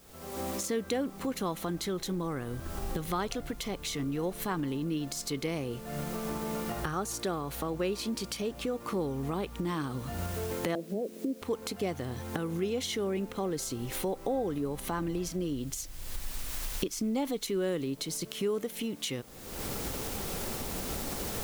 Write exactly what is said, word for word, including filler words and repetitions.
So don't put off until tomorrow the vital protection your family needs today. Our staff are waiting to take your call right now. They'll help you put together a reassuring policy for all your family's needs. It's never too early to secure the future.